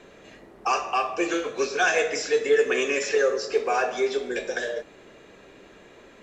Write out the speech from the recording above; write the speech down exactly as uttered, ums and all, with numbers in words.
आप आप पे जो गुजरा है पिछले डेढ़ महीने से और उसके बाद ये जो मिलता है